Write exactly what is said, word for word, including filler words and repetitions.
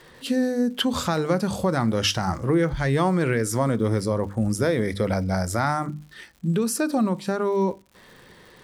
که تو خلوت خودم داشتم روی پیام رضوان دو هزار و پانزده بیت الاعظم دو سه تا نکته رو